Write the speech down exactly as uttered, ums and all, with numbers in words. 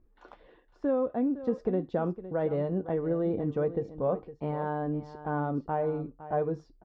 So I'm just going to jump right in. I really enjoyed this book, and um, I I was